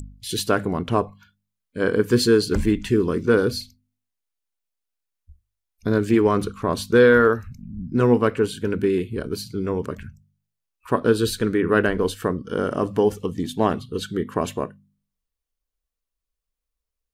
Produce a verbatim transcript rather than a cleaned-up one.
let's just stack them on top. Uh, if this is a V two like this, and then V one's across there, normal vectors is going to be, yeah, this is the normal vector. It's just going to be right angles from uh, of both of these lines. That's going to be a cross product.